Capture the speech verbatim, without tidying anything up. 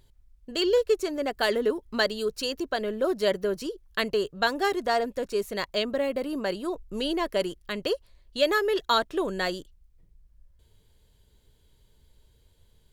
ఢిల్లీకి చెందిన కళలు మరియు చేతిపనుల్లో జర్దోజీ, అంటే బంగారు దారంతో చేసిన ఎంబ్రాయిడరీ మరియు మీనాకరి, అంటే ఎనామిల్ ఆర్ట్లు ఉన్నాయి.